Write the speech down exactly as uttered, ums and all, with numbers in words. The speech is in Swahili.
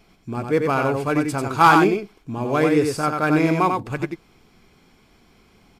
mapepala ofalitsa nkhani, mawayilesi akanema kuphatikiza